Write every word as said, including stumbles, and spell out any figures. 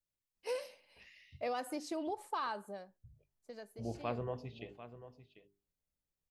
Eu assisti o Mufasa. Você já O Mufasa eu assistiu? não assisti.